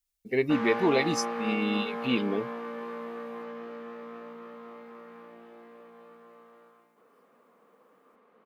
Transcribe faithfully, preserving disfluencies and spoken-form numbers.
Incredibile, tu l'hai visti i film?